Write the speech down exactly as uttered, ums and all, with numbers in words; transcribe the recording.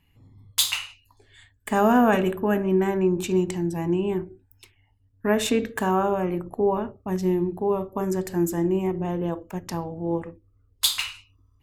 Kawawa alikuwa ni nani nchini Tanzania? Rashid Kawawa alikuwa waziri mkuu wa kwanza Tanzania baada ya kupata uhuru.